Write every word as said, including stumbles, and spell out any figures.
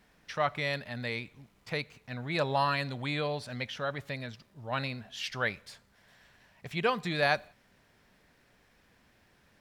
truck in and they take and realign the wheels and make sure everything is running straight. If you don't do that,